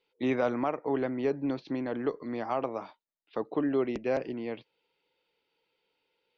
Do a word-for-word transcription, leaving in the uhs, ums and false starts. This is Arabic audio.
إذا المرء لم يدنس من اللؤم عرضه فكل رداء يرتديه